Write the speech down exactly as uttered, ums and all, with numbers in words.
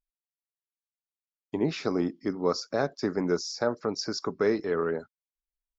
Initially it was active in the San Francisco Bay Area.